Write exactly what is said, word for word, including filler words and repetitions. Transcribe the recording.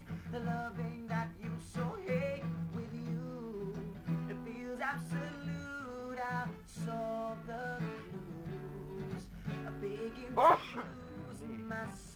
the loving that you so hate. With you, it feels absolute. I'll solve the clues. I beg you to choose my